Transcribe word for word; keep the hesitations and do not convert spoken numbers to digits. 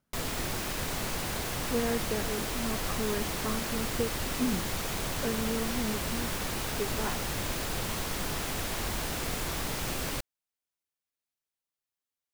Where there is no corresponding fixed mean, a new mean is derived.